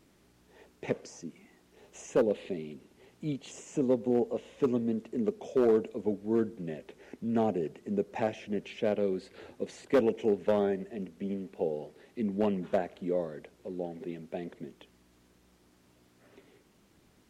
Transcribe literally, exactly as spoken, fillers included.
Pepsi, cellophane, each syllable a filament in the cord of a word net, knotted in the passionate shadows of skeletal vine and beanpole in one backyard along the embankment.